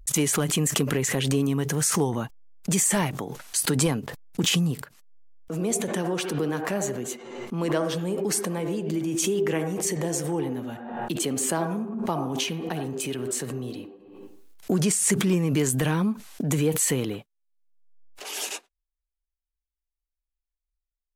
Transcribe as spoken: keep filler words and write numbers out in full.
в связи с латинским происхождением этого слова. Disciple – студент, ученик. Вместо того, чтобы наказывать, мы должны установить для детей границы дозволенного и тем самым помочь им ориентироваться в мире. У дисциплины без драм две цели.